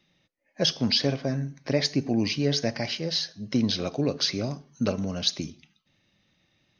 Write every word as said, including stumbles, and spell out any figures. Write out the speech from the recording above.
Es conserven tres tipologies de caixes dins la col·lecció del monestir.